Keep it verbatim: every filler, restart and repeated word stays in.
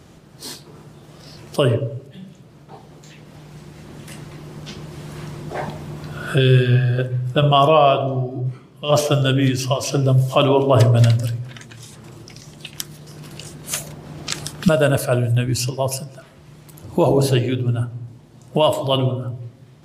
طيب إيه لما أرادوا غسل النبي صلى الله عليه وسلم قالوا والله ما ندري. ماذا نفعل بالنبي صلى الله عليه وسلم وهو سيدنا وأفضلنا؟